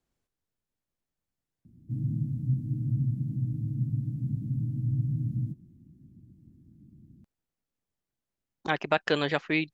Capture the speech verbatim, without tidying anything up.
Ah, que bacana, eu já fui